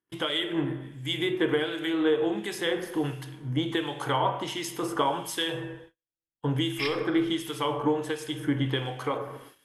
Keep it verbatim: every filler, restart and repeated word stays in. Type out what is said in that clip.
da eben, wie wird der Wählerwille umgesetzt und wie demokratisch ist das Ganze und wie förderlich ist das auch grundsätzlich für die Demokratie?